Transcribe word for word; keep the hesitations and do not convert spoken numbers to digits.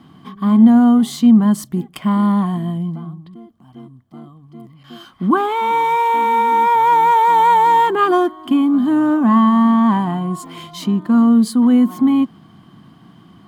I know she must be kind. When I look in her eyes, she goes with me